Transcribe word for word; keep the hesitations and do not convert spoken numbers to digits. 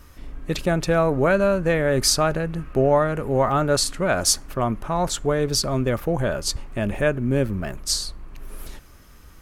It can tell whether they are excited, bored, or under stress from pulse waves on their foreheads and head movements.